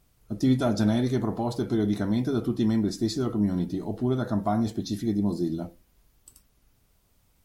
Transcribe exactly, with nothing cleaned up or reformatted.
Attività generiche proposte periodicamente da tutti i membri stessi della community, oppure da campagne specifiche di Mozilla.